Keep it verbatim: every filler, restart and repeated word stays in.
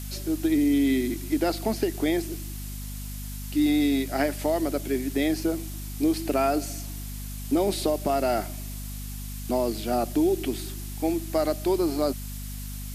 e, e das consequências que a reforma da Previdência nos traz, não só para nós já adultos, como para todas as